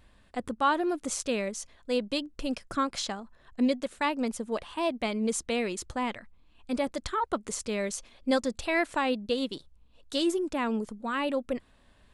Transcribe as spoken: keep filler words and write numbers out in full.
At the bottom of the stairs lay a big pink conch shell amid the fragments of what had been Miss Barry's platter, and at the top of the stairs knelt a terrified Davy, gazing down with wide open eyes.